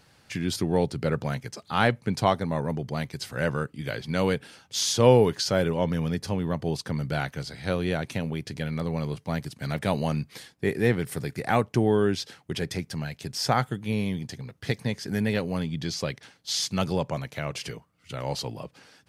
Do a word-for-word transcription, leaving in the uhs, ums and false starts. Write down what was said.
introduce the world to better blankets. I've been talking about Rumble blankets forever. You guys know it. So excited. Oh, man, when they told me Rumble was coming back, I was like, hell yeah, I can't wait to get another one of those blankets, man. I've got one. They, they have it for like the outdoors, which I take to my kids' soccer game. You can take them to picnics. And then they got one that you just like snuggle up on the couch to, which I also love.